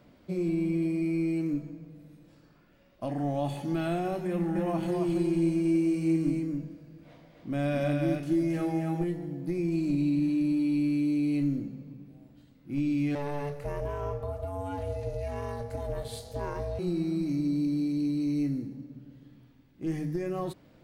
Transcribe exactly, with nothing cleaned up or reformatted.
الرحمن الرحيم مالك يوم الدين إياك نعبد وإياك نستعين اهدنا